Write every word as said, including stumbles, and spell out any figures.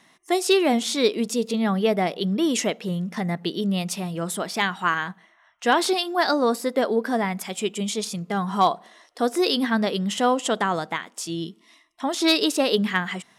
分析人士预计金融业的盈利水平可能比一年前有所下滑，主要是因为俄罗斯对乌克兰采取军事行动后，投资银行的营收受到了打击，同时一些银行还